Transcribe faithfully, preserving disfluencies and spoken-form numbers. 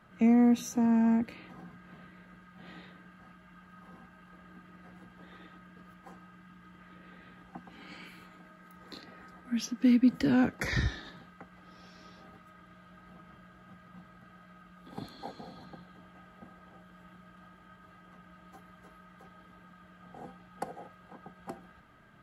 air sac. Where's the baby duck?